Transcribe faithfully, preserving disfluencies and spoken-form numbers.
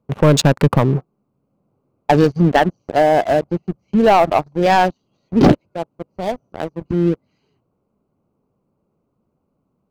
Vorentscheid gekommen. Also es ist ein ganz äh, diffiziler und auch sehr schwieriger Prozess. Also die